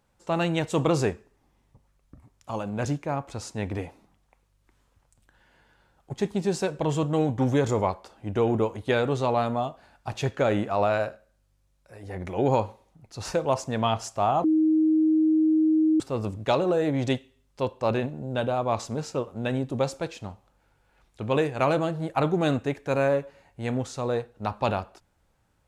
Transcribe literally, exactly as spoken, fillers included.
stane něco brzy, ale neříká přesně kdy. Učetníci se rozhodnou důvěřovat, jdou do Jeruzaléma a čekají, ale jak dlouho? Co se vlastně má stát? Zůstat v Galileji, vždyť to tady nedává smysl, není tu bezpečno. To byly relevantní argumenty, které je museli napadat.